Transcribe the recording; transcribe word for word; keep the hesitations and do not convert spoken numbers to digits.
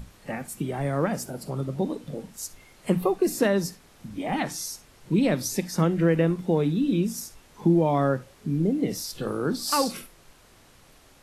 That's the I R S. That's one of the bullet points. And Focus says, yes, we have six hundred employees who are ministers. Oh.